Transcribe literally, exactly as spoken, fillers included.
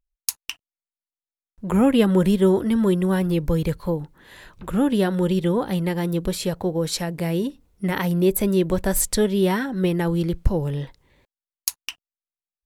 Gloria Mũrirũ nĩ mũini wa nyĩmbo irĩkũ? Gloria Mũrirũ ainaga nyĩmbo cia kũgoca Ngai na ainĩte nyĩmbo ta Storia mena Willy Paul.